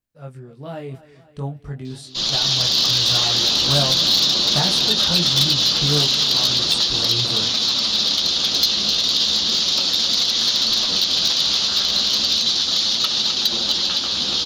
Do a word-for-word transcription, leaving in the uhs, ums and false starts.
of your life don't produce that much anxiety. Well, that's because you built on its bravery.